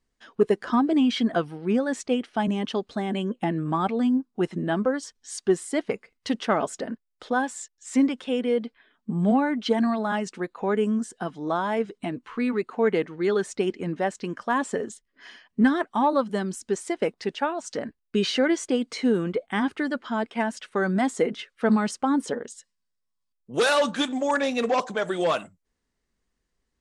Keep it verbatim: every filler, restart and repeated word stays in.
With a combination of real estate financial planning and modeling with numbers specific to Charleston, plus syndicated, more generalized recordings of live and pre-recorded real estate investing classes, not all of them specific to Charleston. Be sure to stay tuned after the podcast for a message from our sponsors. Well, good morning and welcome, everyone.